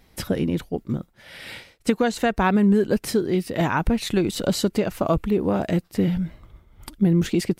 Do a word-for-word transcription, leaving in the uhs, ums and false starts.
træde ind i et rum med. Det kunne også være bare, at man midlertidigt er arbejdsløs, og så derfor oplever, at øh, man måske skal